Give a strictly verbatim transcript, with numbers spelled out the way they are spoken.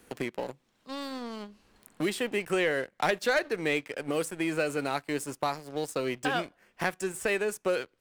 people. Mm. We should be clear. I tried to make most of these as innocuous as possible, so we didn't oh. have to say this, but